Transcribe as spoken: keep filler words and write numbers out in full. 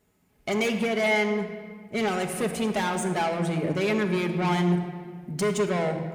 and they get in, you know, like fifteen thousand dollars a year. They interviewed one digital